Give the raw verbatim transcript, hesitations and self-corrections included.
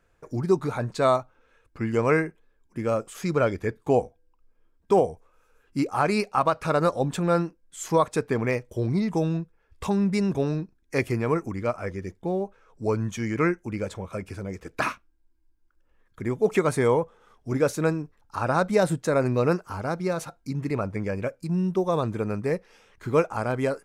우리도 그 한자 불경을 우리가 수입을 하게 됐고, 또 이 아리아바타라는 엄청난 수학자 때문에 공일공, 텅빈공의 개념을 우리가 알게 됐고, 원주율을 우리가 정확하게 계산하게 됐다. 그리고 꼭 기억하세요. 우리가 쓰는 아라비아 숫자라는 거는 아라비아인들이 만든 게 아니라 인도가 만들었는데, 그걸 아라비아